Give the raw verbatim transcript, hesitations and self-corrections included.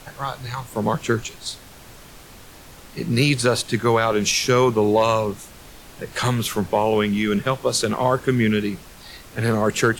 right now from our churches. It needs us to go out and show the love that comes from following you, and help us in our community and in our church